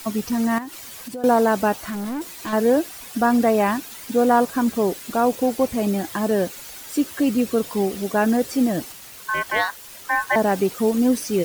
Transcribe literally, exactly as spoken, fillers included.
बिथाङा जलालाबाद थाङो आरो बांदाया जलाल खानखौ गावखौ गथायनो आरो सिख खैदिफोरखौ हगारनो थिनो आरो बेखौ नेवसियो।